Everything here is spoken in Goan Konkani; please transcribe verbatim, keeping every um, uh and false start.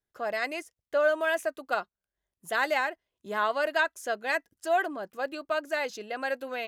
खऱ्यांनीच तळमळ आसा तुका. जाल्यार ह्या वर्गाक सगळ्यांत चड म्हत्व दिवपाक जाय आशिल्लें मरे तुवें.